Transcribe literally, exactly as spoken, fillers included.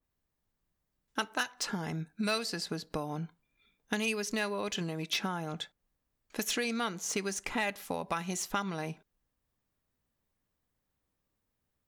At that time Moses was born, and he was no ordinary child. For three months he was cared for by his family.